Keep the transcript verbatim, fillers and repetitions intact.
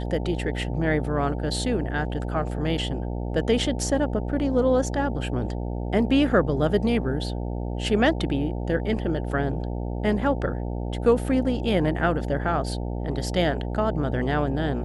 that Dietrich should marry Veronica soon after the confirmation, that they should set up a pretty little establishment and be her beloved neighbors. She meant to be their intimate friend and helper, to go freely in and out of their house, and to stand godmother now and then.